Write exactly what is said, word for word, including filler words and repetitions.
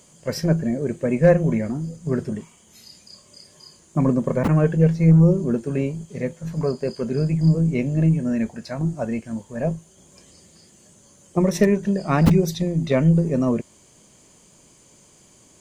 പ്രശ്നത്തിന് ഒരു പരിഹാരം കൂടിയാണ് വെളുത്തുള്ളി. നമ്മളിന്ന് പ്രധാനമായിട്ട് ചർച്ച ചെയ്യുന്നത് വെളുത്തുള്ളി രക്തസമ്മർദ്ദത്തെ പ്രതിരോധിക്കുന്നത് എങ്ങനെ എന്നതിനെക്കുറിച്ചാണ്. അതിലേക്ക് നമുക്ക് വരാം. നമ്മുടെ ശരീരത്തിൽ ആൻറ്റിയോസ്റ്റിൻ രണ്ട് എന്ന ഒരു